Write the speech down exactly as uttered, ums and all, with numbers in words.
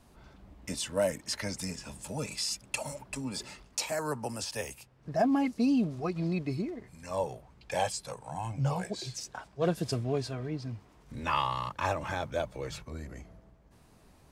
It's right. It's because there's a voice. Don't do this. Terrible mistake. That might be what you need to hear. No, that's the wrong no, voice. No, it's not. What if it's a voice of reason? Nah, I don't have that voice, believe me.